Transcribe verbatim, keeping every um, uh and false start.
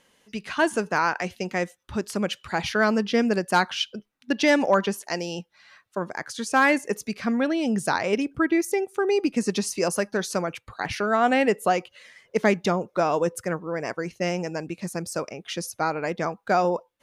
because of that, I think I've put so much pressure on the gym that it's actually the gym or just any form of exercise. It's become really anxiety producing for me because it just feels like there's so much pressure on it. It's like, if I don't go, it's going to ruin everything. And then because I'm so anxious about it, I don't go.